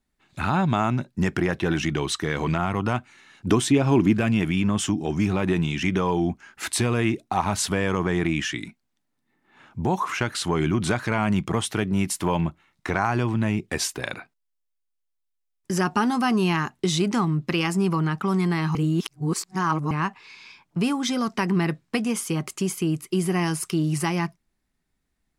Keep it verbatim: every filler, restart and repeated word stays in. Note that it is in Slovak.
Háman, nepriateľ židovského národa, dosiahol vydanie výnosu o vyhladení Židov v celej Ahasvérovej ríši. Boh však svoj ľud zachráni prostredníctvom kráľovnej Ester. Za panovania Židom priaznivo nakloneného ríchu Sálvora využilo takmer päťdesiat tisíc izraelských zajatých